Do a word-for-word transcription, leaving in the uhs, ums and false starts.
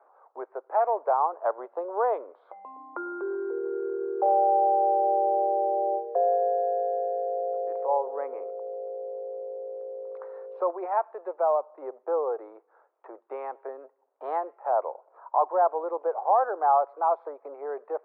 With the pedal down, everything rings. It's all ringing. So we have to develop the ability to dampen and pedal. I'll grab a little bit harder mallets now so you can hear a difference.